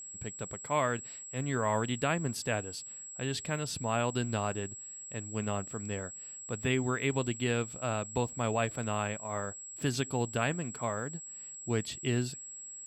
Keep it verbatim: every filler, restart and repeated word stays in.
picked up a card, and you're already diamond status. I just kind of smiled and nodded and went on from there. But they were able to give uh, both my wife and I our physical diamond card, which is